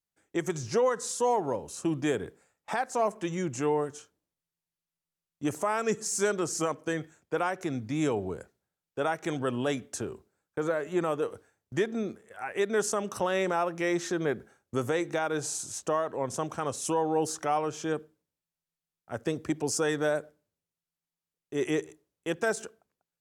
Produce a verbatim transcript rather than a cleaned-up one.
If it's George Soros who did it, hats off to you, George. You finally send us something that I can deal with, that I can relate to. Because, I, you know, the, didn't, isn't there some claim, allegation that Vivek got his start on some kind of Soros scholarship? I think people say that. It, it, if that's,